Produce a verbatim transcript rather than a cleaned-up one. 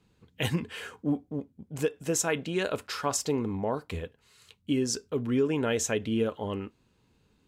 And w- w- th- this idea of trusting the market is a really nice idea on